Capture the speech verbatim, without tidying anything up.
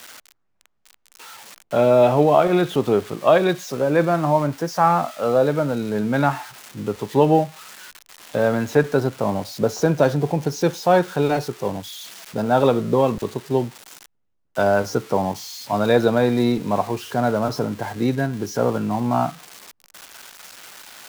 آآ هو IELTS وTOEFL IELTS غالبًا هو من تسعة غالبًا ال المنح بتطلبه آآ من ستة، ستة ونُص بس أنت عشان تكون في الsafe side خلّيها ستة ونُص لإن أغلب الدول بتطلب آآ ستة ونُص أنا ليّا زمايلي ما راحوش كندا مثلًا تحديدًا بسبب إن هُم